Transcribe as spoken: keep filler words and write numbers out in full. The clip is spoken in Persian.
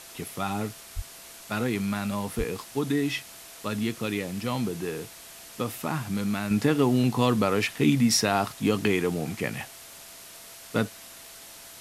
که فرد برای منافع خودش باید یه کاری انجام بده و فهم منطق اون کار براش خیلی سخت یا غیر ممکنه و